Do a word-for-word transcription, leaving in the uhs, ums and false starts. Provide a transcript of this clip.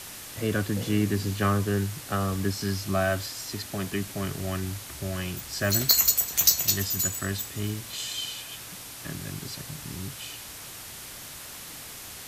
Hey Doctor G, this is Jonathan. Um, this is Labs six point three point one point seven, and this is the first page, and then the second page.